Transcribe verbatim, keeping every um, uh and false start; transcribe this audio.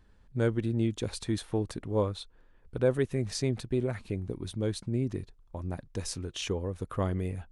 Nobody knew just whose fault it was, but everything seemed to be lacking that was most needed on that desolate shore of the Crimea.